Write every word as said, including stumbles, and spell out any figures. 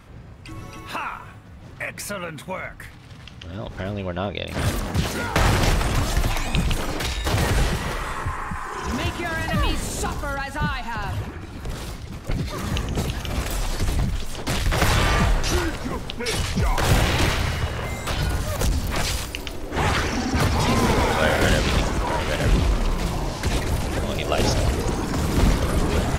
Ha! Excellent work. Well, apparently we're not getting it. Make your enemies suffer as I have. Take your best job. I read everything. I read everything. Only life stuff.